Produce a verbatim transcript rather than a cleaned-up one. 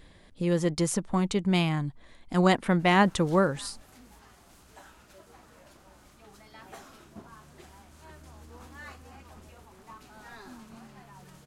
He was a disappointed man and went from bad to worse.